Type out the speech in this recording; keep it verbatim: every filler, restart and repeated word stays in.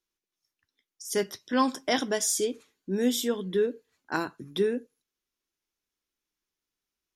Cette plante herbacée mesure de à de